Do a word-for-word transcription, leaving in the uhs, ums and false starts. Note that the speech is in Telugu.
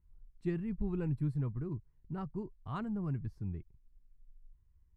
చెర్రీ పువ్వులను చూసినప్పుడు నాకు ఆనందం అనిపిస్తుంది.